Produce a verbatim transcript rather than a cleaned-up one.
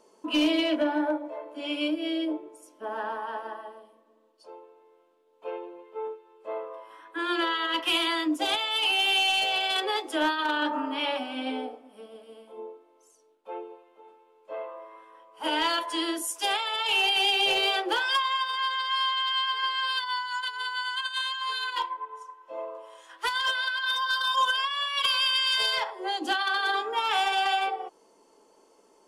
Give up this fight, and I can stay in the darkness, have to stay in the light. I'll wait in the darkness.